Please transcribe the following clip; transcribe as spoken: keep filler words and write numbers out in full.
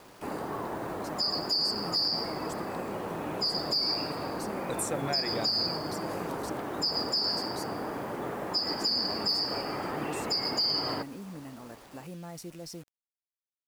Et se on märikään. Ihminen olet lähimmäisillesi.